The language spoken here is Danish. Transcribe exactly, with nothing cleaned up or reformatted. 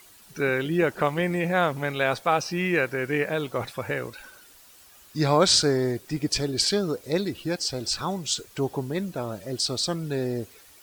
lige at komme ind i her, men lad os bare sige, at det er alt godt for havet. I har også øh, digitaliseret alle Hirtshals Havns dokumenter, altså sådan, øh,